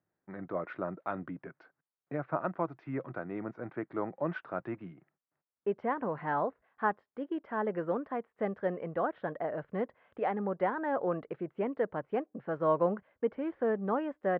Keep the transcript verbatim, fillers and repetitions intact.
in Deutschland anbietet. Er verantwortet hier Unternehmensentwicklung und Strategie. Eterno Health hat digitale Gesundheitszentren in Deutschland eröffnet, die eine moderne und effiziente Patientenversorgung mithilfe neuester